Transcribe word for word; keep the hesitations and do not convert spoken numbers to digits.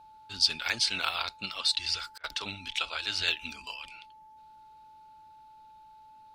sind einzelne Arten aus dieser Gattung mittlerweile selten geworden.